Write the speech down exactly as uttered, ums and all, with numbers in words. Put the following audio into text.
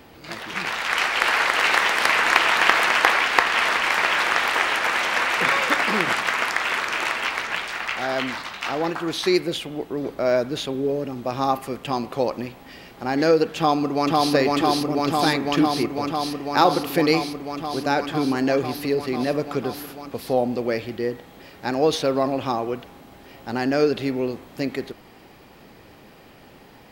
Thank you. um, I wanted to receive this, uh, this award on behalf of Tom Courtenay. And I know that Tom would want Tom to say, would Tom would want to thank two people. Albert Finney, without whom I know he feels he never could have performed the way he did, and also Ronald Harwood. And I know that he will think it